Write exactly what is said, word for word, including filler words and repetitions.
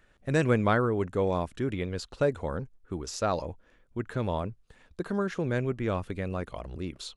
And then when Myra would go off duty and Miss Cleghorn, who was sallow, would come on, the commercial men would be off again like autumn leaves.